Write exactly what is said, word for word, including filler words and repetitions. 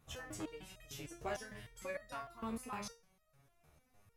She's a pleasure. Twitter dot com slash